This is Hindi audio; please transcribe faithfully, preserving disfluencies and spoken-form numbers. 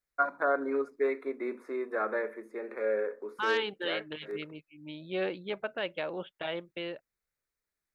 कहा था न्यूज़ पे कि डीप सी ज़्यादा एफिशिएंट है, उससे नहीं नहीं चैट नहीं नहीं नहीं नहीं नहीं, ये ये पता है क्या उस टाइम पे